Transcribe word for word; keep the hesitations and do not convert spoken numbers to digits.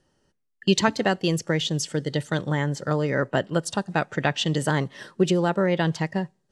You talked about the inspirations for the different lands earlier, but let's talk about production design. Would you elaborate on Tekka?